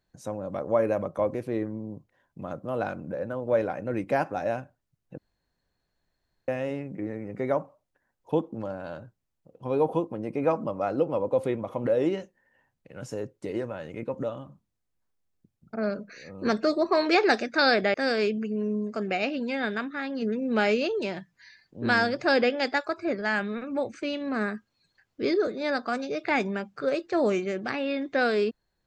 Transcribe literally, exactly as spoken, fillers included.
xong rồi bà quay ra bà coi cái phim mà nó làm để nó quay lại, nó recap lại á, cái những cái góc khuất mà không phải góc khuất mà những cái góc mà bà lúc mà bà coi phim mà không để ý á, thì nó sẽ chỉ cho bà những cái góc đó. Ờ. Mà Ừ. tôi cũng không biết là cái thời đấy, thời mình còn bé, hình như là năm hai nghìn mấy ấy nhỉ. Mà Ừ. cái thời đấy người ta có thể làm bộ phim mà ví dụ như là có những cái cảnh mà cưỡi chổi rồi bay lên trời